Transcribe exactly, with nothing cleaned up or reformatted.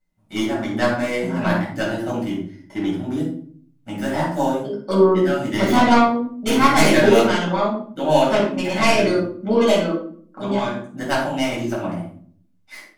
Ý là mình đam mê có phải thành tựu hay không thì thì mình không biết, mình cứ hát thôi, Ừ, đến ừ, đâu thì có đến sao thôi. đâu, đi Mình hát là hay để là vui được. mà, đúng không? Đúng rồi, Thật mình mình hát hay hay là là được, được. vui là được, công Đúng nhận. rồi, người ta không nghe thì đi ra ngoài.